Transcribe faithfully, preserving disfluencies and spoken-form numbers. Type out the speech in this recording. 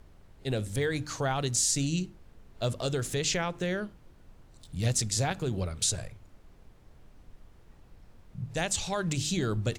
in a very crowded sea of other fish out there? Yeah, that's exactly what I'm saying. That's hard to hear, but